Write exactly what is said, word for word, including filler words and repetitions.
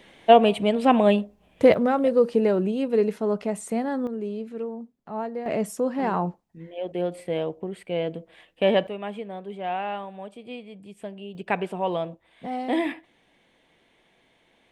Geralmente, menos a mãe. Te- O meu amigo que leu o livro, ele falou que a cena no livro, olha, é surreal. Meu Deus do céu, cruz credo. Que eu já tô imaginando já um monte de, de, de sangue de cabeça rolando. É,